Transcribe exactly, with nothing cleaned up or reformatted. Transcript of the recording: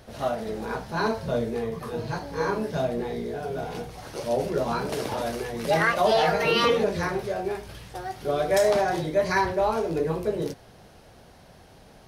Thời mạt Pháp, thời này hắc ám, thời này là hỗn loạn, thời này đen tối, cả cái thứ nó than hết trơn á. Rồi cái gì cái than đó mình không có nhìn.